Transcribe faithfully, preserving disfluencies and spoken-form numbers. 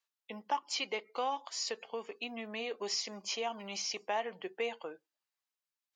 Une partie des corps se trouve inhumée au cimetière municipal de Peyreux.